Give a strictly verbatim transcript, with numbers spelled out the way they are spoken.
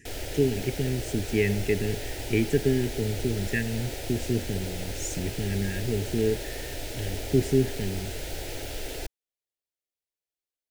做一段时间，觉得诶这个工作好像不是很喜欢啊，或者是呃不是很